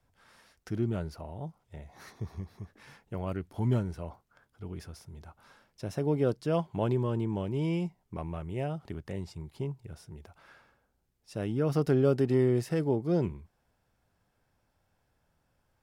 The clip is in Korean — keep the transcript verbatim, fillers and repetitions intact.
들으면서 예. 영화를 보면서 그러고 있었습니다. 자, 세 곡이었죠. 머니 머니 머니, 맘마미아, 그리고 댄싱 퀸이었습니다. 자, 이어서 들려드릴 세 곡은